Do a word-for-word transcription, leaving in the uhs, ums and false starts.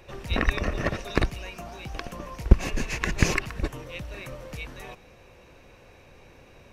Ito yung puputol ng line ko eh. Ito eh, ito yung